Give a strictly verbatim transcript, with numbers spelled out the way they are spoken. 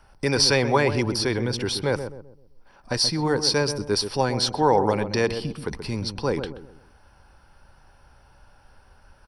In the same way, he would say to Mister Smith, "I see where it says that this flying squirrel run a dead heat for the king's plate.